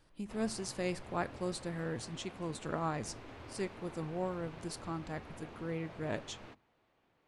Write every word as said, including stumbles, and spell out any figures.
He thrust his face quite close to hers, and she closed her eyes, sick with the horror of this contact with the degraded wretch.